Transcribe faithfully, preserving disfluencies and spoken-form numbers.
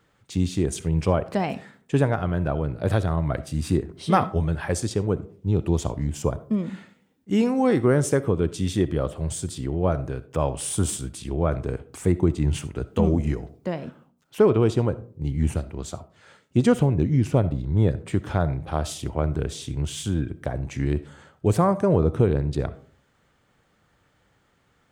机械 spring drive， 对，就像刚 Amanda 问的，哎，他想要买机械，那我们还是先问你有多少预算。嗯，因为 Grand Seiko 的机械表从十几万的到四十几万的非贵金属的都有、嗯、对，所以我都会先问你预算多少，也就从你的预算里面去看他喜欢的形式感觉。我常常跟我的客人讲，